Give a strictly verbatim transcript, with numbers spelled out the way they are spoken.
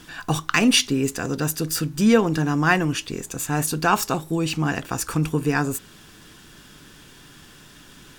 auch einstehst, also dass du zu dir und deiner Meinung stehst. Das heißt, du darfst auch ruhig mal etwas Kontroverses